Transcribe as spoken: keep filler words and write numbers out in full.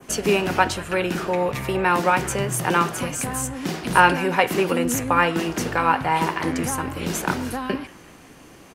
Interviewing a bunch of really cool female writers and artists um, who hopefully will inspire you to go out there and do something yourself.